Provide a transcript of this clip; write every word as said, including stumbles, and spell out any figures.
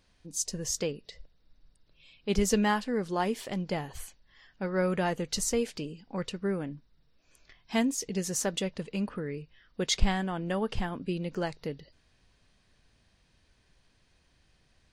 to the state. It is a matter of life and death, a road either to safety or to ruin. Hence it is a subject of inquiry which can on no account be neglected.